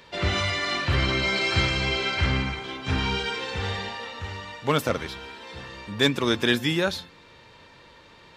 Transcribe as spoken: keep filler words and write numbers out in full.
Buenas tardes. Dentro de tres días